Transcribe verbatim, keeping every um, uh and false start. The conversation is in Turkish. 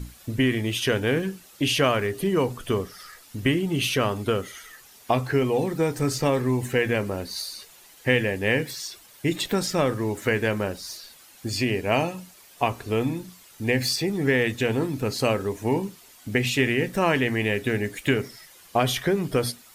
Bir nişanı, işareti yoktur. Bir nişandır. Akıl orada tasarruf edemez. Hele nefs hiç tasarruf edemez. Zira aklın, nefsin ve canın tasarrufu beşeriyet alemine dönüktür. Aşkın tas